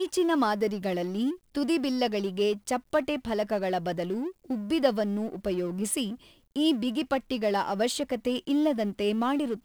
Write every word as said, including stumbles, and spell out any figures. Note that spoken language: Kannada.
ಇತ್ತೀಚಿನ ಮಾದರಿಗಳಲ್ಲಿ ತುದಿಬಿಲ್ಲಗಳಿಗೆ ಚಪ್ಪಟೆ ಫಲಕಗಳ ಬದಲು ಉಬ್ಬಿದವನ್ನು ಉಪಯೋಗಿಸಿ ಈ ಬಿಗಿಪಟ್ಟಿಗಳ ಅವಶ್ಯಕತೆ ಇಲ್ಲದಂತೆ ಮಾಡಿರುತ್ತಾರೆ.